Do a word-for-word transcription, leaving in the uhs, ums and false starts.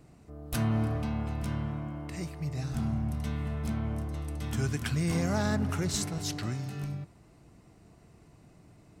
Take me down to the clear and crystal stream.